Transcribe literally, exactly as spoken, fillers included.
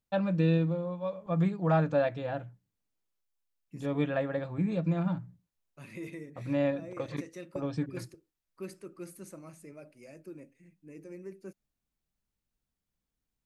यार मैं दे वो- वो- अभी उड़ा देता जाके यार। जो किसको? अभी लड़ाई वड़ाई हुई थी अपने वहाँ, अरे अपने भाई पड़ोसी अच्छा चल, कुछ पड़ोसी देश। कुछ तो कुछ तो कुछ तो समाज सेवा किया है तूने, नहीं तो इनमें तो